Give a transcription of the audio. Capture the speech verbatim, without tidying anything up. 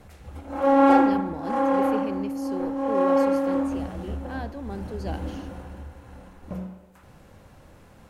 Dan l-ammont li fih innifsu huwa sostanzjali għadu ma ntużax.